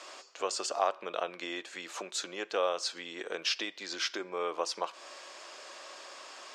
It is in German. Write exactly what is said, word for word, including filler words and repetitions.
was das Atmen angeht. Wie funktioniert das? Wie entsteht diese Stimme? Was macht